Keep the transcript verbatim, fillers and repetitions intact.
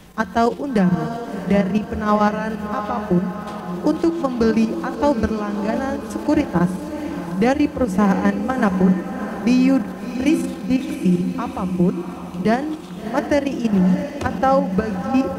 atau undangan dari penawaran apapun untuk membeli atau berlangganan sekuritas dari perusahaan manapun di yurisdiksi apapun, dan materi ini atau bagi